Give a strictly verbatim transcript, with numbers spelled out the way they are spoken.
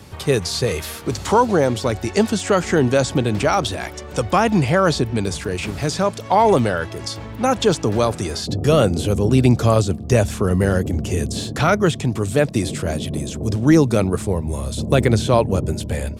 kids safe. With programs like the Infrastructure Investment and Jobs Act, the Biden-Harris administration has helped all Americans, not just the wealthiest. Guns are the leading cause of death for American kids. Congress can prevent these tragedies with real gun reform laws, like an assault weapons ban.